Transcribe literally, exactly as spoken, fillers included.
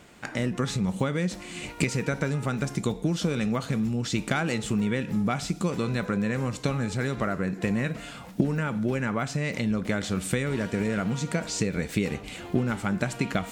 el próximo jueves, que se trata de un fantástico curso de lenguaje musical en su nivel básico, donde aprenderemos todo lo necesario para tener una buena base en lo que al solfeo y la teoría de la música se refiere. Una fantástica